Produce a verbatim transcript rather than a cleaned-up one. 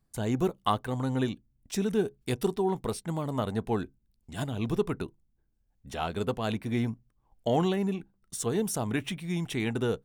Cyber ആക്രമണങ്ങളിൽ ചിലത് എത്രത്തോളം പ്രശ്നമാണെന്നറിഞ്ഞപ്പോൾ ഞാൻ അത്ഭുതപ്പെട്ടു. ജാഗ്രത പാലിക്കുകയും ഓൺലൈനിൽ സ്വയം സംരക്ഷിക്കുകയും ചെയ്യേണ്ടത്